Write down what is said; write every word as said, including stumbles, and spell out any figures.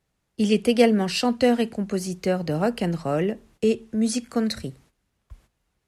Il est également chanteur et compositeur de rock 'n' roll et musique country.